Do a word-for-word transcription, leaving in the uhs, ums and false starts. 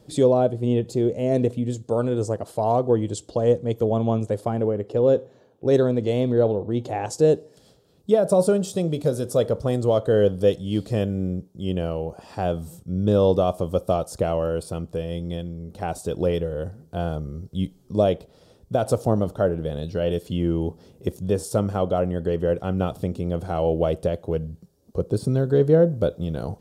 keeps you alive if you need it to, and if you just burn it as like a fog where you just play it, make the one ones, they find a way to kill it, later in the game you're able to recast it. Yeah, it's also interesting because it's like a planeswalker that you can, you know, have milled off of a Thought Scour or something and cast it later. Um, you like that's a form of card advantage, right? If you if this somehow got in your graveyard, I'm not thinking of how a white deck would put this in their graveyard, but you know,